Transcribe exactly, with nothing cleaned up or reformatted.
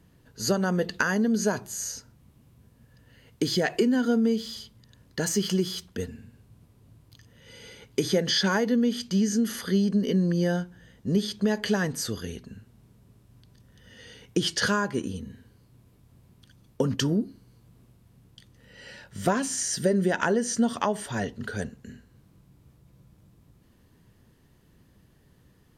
sondern mit einem Satz: Ich erinnere mich, dass ich Licht bin. Ich entscheide mich, diesen Frieden in mir nicht mehr klein zu reden. Ich trage ihn. Und du? Was, wenn wir alles noch aufhalten könnten?